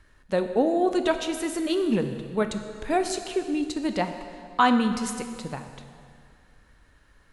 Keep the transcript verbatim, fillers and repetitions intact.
Though all the duchesses in England were to persecute me to the death, I mean to stick to that.